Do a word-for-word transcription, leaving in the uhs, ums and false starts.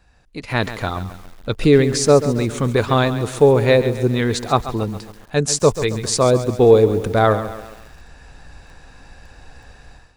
It had come, appearing suddenly from behind the forehead of the nearest upland, and stopping beside the boy with the barrow.